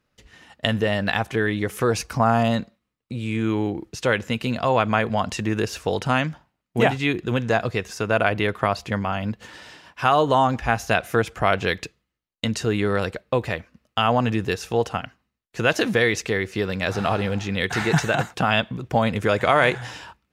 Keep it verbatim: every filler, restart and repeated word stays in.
And then after your first client, you started thinking, oh, I might want to do this full time. When yeah. did you, when did that, okay, so that idea crossed your mind. How long past that first project until you were like, okay, I want to do this full time? Because that's a very scary feeling as an audio engineer to get to that time point. If you're like, all right,